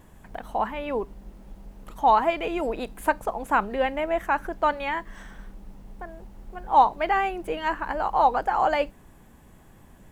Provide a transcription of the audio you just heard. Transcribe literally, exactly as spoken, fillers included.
แต่ขอให้อยู่ขอให้ได้อยู่อีกสักสองสามเดือนได้ไหมคะคือตอนเนี้ยมันมันออกไม่ได้จริงๆอะค่ะแล้วออกก็จะเอาอะไร